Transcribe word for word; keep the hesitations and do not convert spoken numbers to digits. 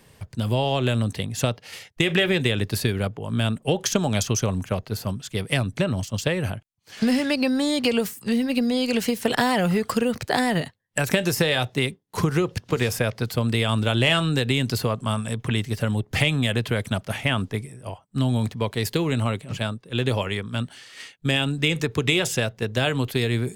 öppna val eller någonting. Så att det blev en del lite sura på. Men också många socialdemokrater som skrev äntligen någon som säger det här. Men hur mycket mygel och, hur mycket mygel och fiffel är det och hur korrupt är det? Jag ska inte säga att det är korrupt på det sättet som det är i andra länder. Det är inte så att man politiker tar emot pengar. Det tror jag knappt har hänt. Det, ja, någon gång tillbaka i historien har det kanske hänt. Eller det har det ju. Men, men det är inte på det sättet. Däremot så är det ju